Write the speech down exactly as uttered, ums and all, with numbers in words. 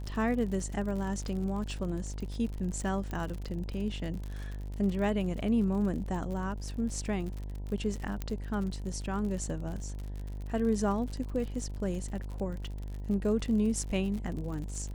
tired of this everlasting watchfulness to keep himself out of temptation, and dreading at any moment that lapse from strength which is apt to come to the strongest of us, had resolved to quit his place at court and go to New Spain at once.